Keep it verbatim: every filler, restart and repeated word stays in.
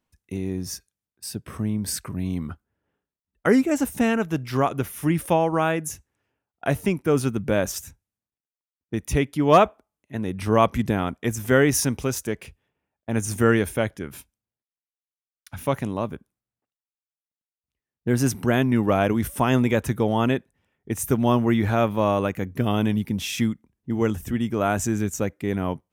is Supreme Scream. Are you guys a fan of the drop, the free fall rides? I think those are the best. They take you up and they drop you down. It's very simplistic and it's very effective. I fucking love it. There's this brand new ride. We finally got to go on it. It's the one where you have uh, like a gun and you can shoot. You wear the three D glasses. It's like, you know,